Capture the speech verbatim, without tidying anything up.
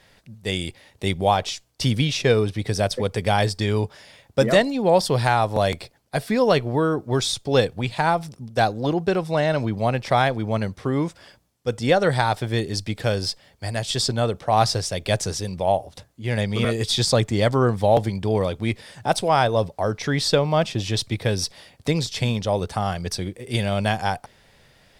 They they watch T V shows because that's what the guys do. But yep. then you also have like, I feel like we're we're split. We have that little bit of land and we want to try it. We want to improve. But the other half of it is because, man, that's just another process that gets us involved. You know what I mean? Right. It's just like the ever evolving door. Like we, that's why I love archery so much, is just because things change all the time. It's a, you know, and that,